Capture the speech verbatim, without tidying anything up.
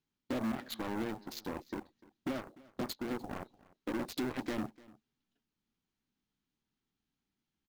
John Maxwell later stated, "Yeah, that's great, lad, but let's do it again."